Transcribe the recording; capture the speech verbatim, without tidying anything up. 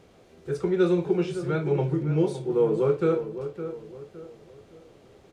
Jetzt kommt wieder so ein komisches Event, wo man wüten muss oder sollte.